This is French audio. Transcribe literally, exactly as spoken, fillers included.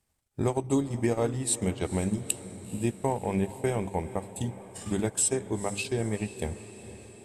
L'ordolibéralisme germanique dépend en effet en grande partie de l'accès au marché américain.